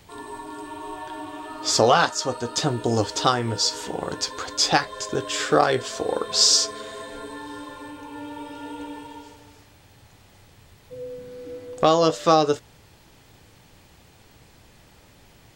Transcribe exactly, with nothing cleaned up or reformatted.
So that's what the Temple of Time is for, to protect the Triforce. Well, if uh, the